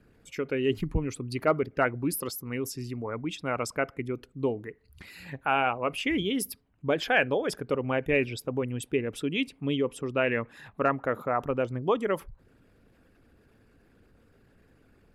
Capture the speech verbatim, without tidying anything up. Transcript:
Что-то я не помню, чтобы декабрь так быстро становился зимой. Обычно раскатка идет долгой. А вообще есть большая новость, которую мы опять же с тобой не успели обсудить. Мы ее обсуждали в рамках продажных блогеров.